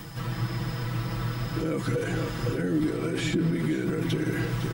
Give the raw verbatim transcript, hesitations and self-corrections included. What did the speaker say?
Okay, there we go. That should be good right there.